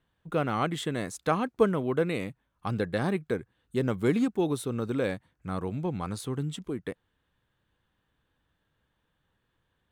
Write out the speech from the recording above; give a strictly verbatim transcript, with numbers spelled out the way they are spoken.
க்கான ஆடிஷன ஸ்டார்ட் பண்ண உடனே அந்த டைரக்டர் என்ன வெளிய போக சொன்னதுல நான் ரொம்ப மனசொடைஞ்சு போயிட்டேன்.